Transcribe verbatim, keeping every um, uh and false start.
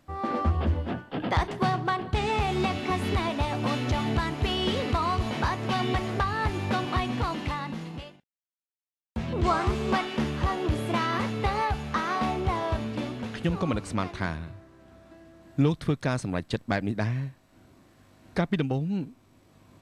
ta thua ban tê lek khát này để ôn trong ban bí mong ta thua mất ban không ai không khanวันมันพังสระเติบ I love you ខ្ញុំក៏មិននឹកស្មានថាលោកធ្វើការសម្រេចចិត្តបែបនេះដែរកាលពីដំបូង